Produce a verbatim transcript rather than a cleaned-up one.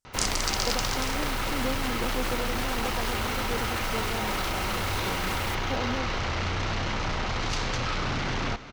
Odaklandığım için genelde hocalarımdan da bazılarında böyle bir program yapmak istiyorum. Ve onu